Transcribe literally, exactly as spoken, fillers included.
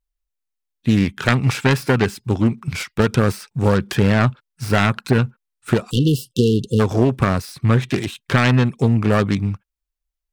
Die Krankenschwester des berühmten Spötters Voltaire sagte: Für alles Geld Europas möchte ich keinen Ungläubigen